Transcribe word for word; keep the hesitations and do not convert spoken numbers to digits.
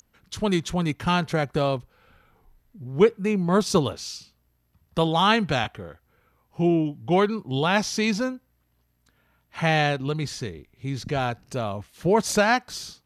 twenty twenty contract of Whitney Mercilus, the linebacker, who Gordon last season had, let me see, he's got uh, four sacks,